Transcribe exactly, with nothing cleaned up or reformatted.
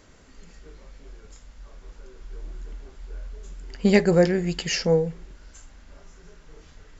я говорю вики шоу